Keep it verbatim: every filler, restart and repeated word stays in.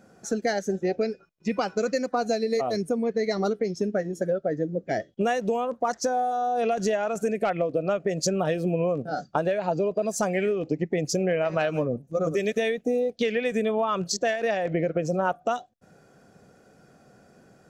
असेल काय असेल ते, पण जी पात्रतेनं पास झालेले त्यांचं मत आहे की आम्हाला पेन्शन पाहिजे, सगळं पाहिजे. मग काय नाही, दोन हजार पाचच्या याला जे आर एस त्यांनी काढला होता ना पेन्शन नाहीच म्हणून, आणि त्यावेळी हजर होताना सांगितलं होतं की पेन्शन मिळणार नाही म्हणून. त्यांनी त्यावेळी ते केलेले, त्यांनी बाबा आमची तयारी आहे बिगर पेन्शन. आता